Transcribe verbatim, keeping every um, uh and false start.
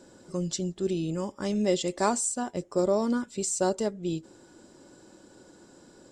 con cinturino ha invece cassa e corona fissate a vita.